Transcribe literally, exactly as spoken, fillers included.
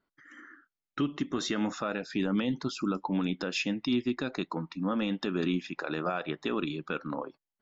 Tutti possiamo fare affidamento sulla comunità scientifica che continuamente verifica le varie teorie per noi.